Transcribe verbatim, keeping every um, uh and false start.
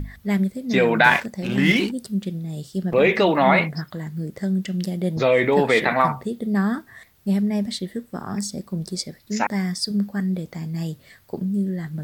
Làm như thế nào triều đại có thể Lý cái chương trình này khi mà với câu nói hoặc là người thân trong gia đình rời đô về Thăng Long cần thiết đến nó? Ngày hôm nay bác sĩ Phước Võ sẽ cùng chia sẻ với chúng ta xung quanh đề tài này cũng như là